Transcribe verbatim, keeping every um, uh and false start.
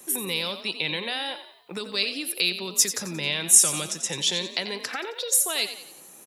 nailed the internet. The way he's able to command so much attention and then kind of just like